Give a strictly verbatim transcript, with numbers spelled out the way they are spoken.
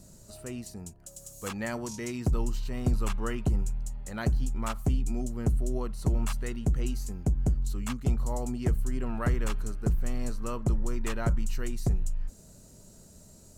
facing. But nowadays those chains are breaking, and I keep my feet moving forward, so I'm steady pacing. So you can call me a freedom writer, cause the fans love the way that I be tracing.